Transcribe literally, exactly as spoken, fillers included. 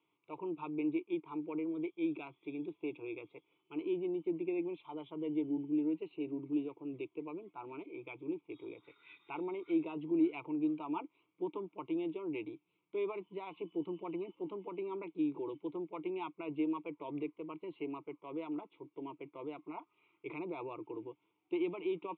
তখন ভাববেন যে এই থাম্ব পডের মধ্যে এই গাছটি কিন্তু সেট হয়ে গেছে, মানে এই যে নিচের দিকে দেখবেন সাদা সাদা যে রুটগুলি রয়েছে সেই রুটগুলি যখন দেখতে পাবেন তার মানে এই গাছগুলি সেট হয়ে গেছে। তার মানে এই গাছগুলি এখন কিন্তু আমার প্রথম পটিংয়ের জন্য রেডি। তো এবার যা আসি প্রথম পটিংয়ে, প্রথম পটিংয়ে আমরা কী করবো? প্রথম পটিংয়ে আপনারা যে মাপের টব দেখতে পাচ্ছেন সেই মাপের টবে আমরা ছোট্ট মাপের টবে আপনারা এখানে ব্যবহার করব। তো এবার এই টব